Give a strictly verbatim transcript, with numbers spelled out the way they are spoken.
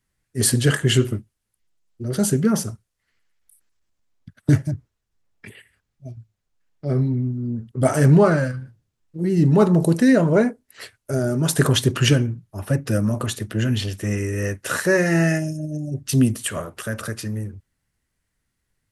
et se dire que je peux. Donc ça, c'est bien ça. Euh, bah, et moi, euh, oui, moi de mon côté, en vrai, euh, moi c'était quand j'étais plus jeune. En fait, euh, moi quand j'étais plus jeune, j'étais très timide, tu vois, très très timide.